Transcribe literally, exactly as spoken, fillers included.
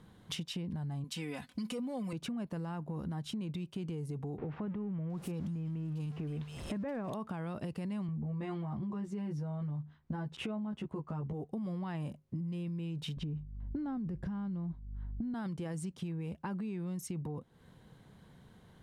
chichi na Naịjirịa. Nkem Onwe, Chinwetala Agwụ na Chinedu Ikedieze bụ ụfọdụ ụmụ nwoke na-eme ihe nkiri. Ebere Ọkara, Ekene Mgbumenwa, Ngozi Ezeọnụ na Chioma Chukwuka bụ ụmụ nwaanyị na-eme ejije. Nnamdi Kanu, Nnamdi Azikiwe, Agụironsi bụ